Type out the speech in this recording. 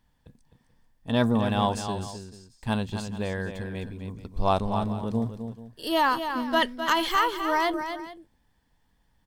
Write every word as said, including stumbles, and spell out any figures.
and everyone, and everyone else, else is kind of just, just there, there to maybe move the plot along a little. Yeah, yeah. but, but I have, I have read, read